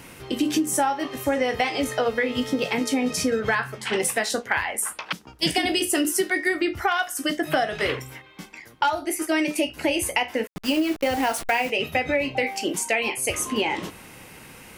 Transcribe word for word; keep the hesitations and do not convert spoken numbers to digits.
If you can solve it before the event is over, you can get entered into a raffle to win a special prize. There's going to be some super groovy props with a photo booth. All of this is going to take place at the Union Fieldhouse Friday, February thirteenth, starting at six p m